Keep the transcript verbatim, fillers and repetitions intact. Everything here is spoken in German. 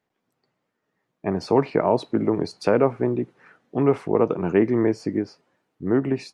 Eine solche Ausbildung ist zeitaufwendig und erfordert ein regelmäßiges, möglichst